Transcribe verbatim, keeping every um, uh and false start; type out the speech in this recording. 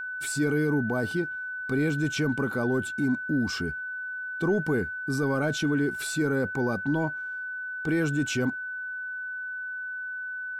в серые рубахи, прежде чем проколоть им уши. Трупы заворачивали в серое полотно, прежде чем